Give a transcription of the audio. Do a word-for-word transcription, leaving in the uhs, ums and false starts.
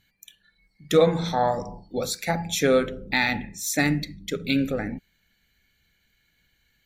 Domhall was captured and sent to England.